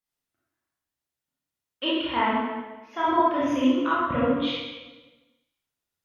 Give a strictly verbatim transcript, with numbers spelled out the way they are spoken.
It had some of the same approach.